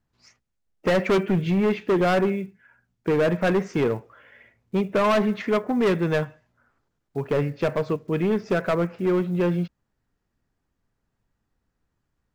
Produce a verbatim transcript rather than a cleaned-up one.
sete, oito dias pegaram e, pegaram e faleceram. Então a gente fica com medo, né? Porque a gente já passou por isso e acaba que hoje em dia a gente